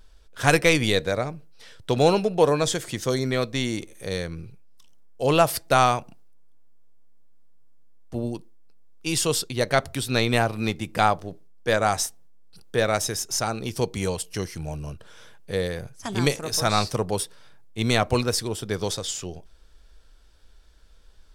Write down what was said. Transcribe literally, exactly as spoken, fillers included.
Χάρηκα ιδιαίτερα. Το μόνο που μπορώ να σου ευχηθώ είναι ότι ε, όλα αυτά που ίσως για κάποιους να είναι αρνητικά που περάσ, πέρασες σαν ηθοποιός και όχι μόνο ε, σαν, είμαι, άνθρωπος. σαν άνθρωπος, είμαι απόλυτα σίγουρος ότι δώσα σου